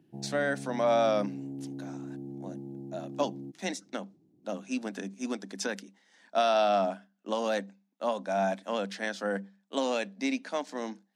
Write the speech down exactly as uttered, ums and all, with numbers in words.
transferred from uh, God, what? Uh, oh, Penn. No, no, he went to he went to Kentucky. Uh, Lord, oh God, oh transfer. Lord, did he come from?